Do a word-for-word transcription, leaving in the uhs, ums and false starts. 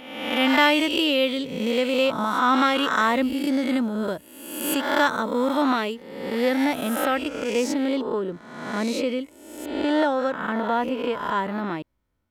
രണ്ടായിരത്തി ഏഴിൽ നിലവിലെ മഹാമാരി ആരംഭിക്കുന്നതിന് മുമ്പ് സിക്ക അപൂർവമായി ഉയർന്ന എക്സോട്ടിക് പ്രദേശങ്ങളിൽ പോലും മനുഷ്യരിൽ സ്പിൽ ഓവർ അണുബാധയ്ക്ക് കാരണമായി.